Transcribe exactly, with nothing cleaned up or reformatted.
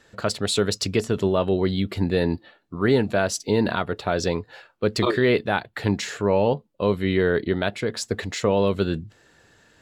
customer service to get to the level where you can then reinvest in advertising, but to okay. create that control over your, your metrics, the control over the